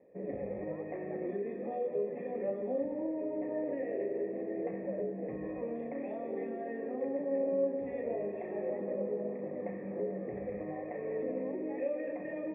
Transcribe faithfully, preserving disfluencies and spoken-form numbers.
Il ricordo di un amore cambia e non ci lascia.